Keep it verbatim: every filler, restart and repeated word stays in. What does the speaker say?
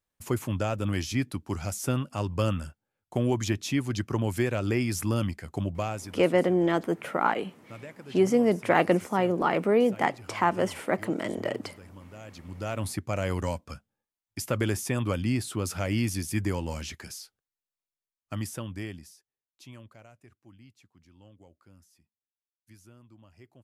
foi fundada no Egito por Hassan al-Banna, com o objetivo de promover a lei islâmica como base da... Give it another try, using the Dragonfly library that Tavis recommended. Mudaram-se para a Europa, estabelecendo ali suas raízes ideológicas. A missão deles tinha um caráter político de longo alcance, visando uma reconfiguração